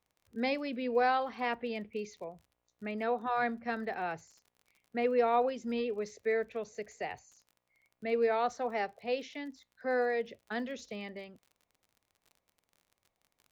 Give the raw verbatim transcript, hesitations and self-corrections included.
May we be well, happy, and peaceful. May no harm come to us. May we always meet with spiritual success. May we also have patience, courage, understanding,